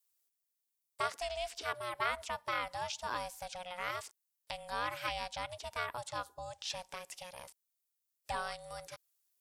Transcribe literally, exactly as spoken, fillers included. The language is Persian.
وقتی لیف کمربند را برداشت و آهسته جلو رفت، انگار هیجانی که در اتاق بود شدت گرفت. داین منتظر